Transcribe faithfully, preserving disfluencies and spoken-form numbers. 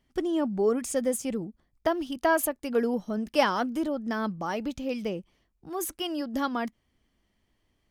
ಕಂಪನಿಯ ಬೋರ್ಡ್ ಸದಸ್ಯರು ತಮ್ ಹಿತಾಸಕ್ತಿಗಳು ಹೊಂದ್ಕೆ ಆಗ್ದಿರೋದ್ನ ಬಾಯ್ಬಿಟ್ ಹೇಳ್ದೇ ಮುಸುಕಿನ್ ಯುದ್ಧ ಮಾಡ್ತಿದಾರೆ.